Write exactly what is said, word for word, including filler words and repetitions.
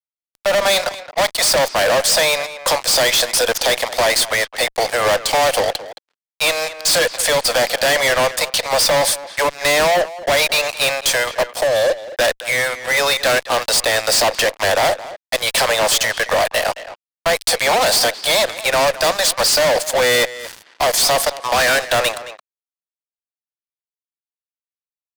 But I mean, like yourself, mate, I've seen conversations that have taken place with people who are titled in certain fields of academia, and I'm thinking to myself, you're now wading into a pool that you really don't understand the subject matter, and you're coming off stupid right now. Mate, to be honest, again, you know, I've done this myself where I've suffered my own Dunning